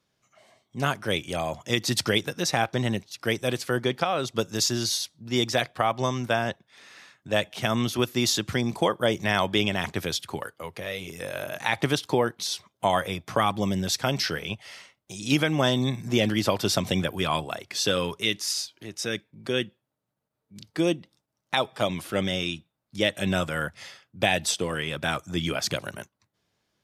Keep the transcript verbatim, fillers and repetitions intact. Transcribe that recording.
Not great, y'all. It's it's great that this happened, and it's great that it's for a good cause, but this is the exact problem that that comes with the Supreme Court right now being an activist court, okay? Uh, activist courts are a problem in this country, even when the end result is something that we all like. So it's it's a good good outcome from a yet another bad story about the U S government.